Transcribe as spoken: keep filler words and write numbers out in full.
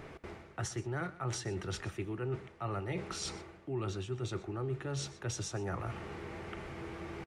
Assignar als centres que figuren a l'annex u les ajudes econòmiques que s'assenyalen.